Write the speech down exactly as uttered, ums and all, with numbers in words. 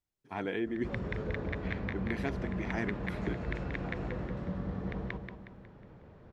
على عيني بيه. ابن خالتك بيحارب.